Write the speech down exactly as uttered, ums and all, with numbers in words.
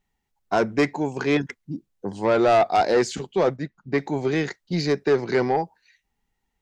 à découvrir, qui- voilà, à- et surtout à dé- découvrir qui j'étais vraiment